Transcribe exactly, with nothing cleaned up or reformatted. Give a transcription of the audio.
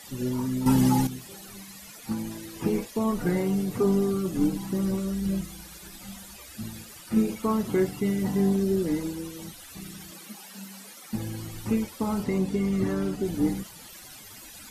Keep on praying for wisdom. Keep on searching to the end. Keep on thinking of the good.